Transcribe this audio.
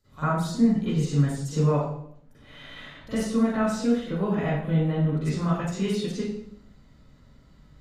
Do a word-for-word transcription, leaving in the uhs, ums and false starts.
Ramsen ilisimatsitivo. Testumatarsiullugu aaprinnannu tisumaqatigissutik.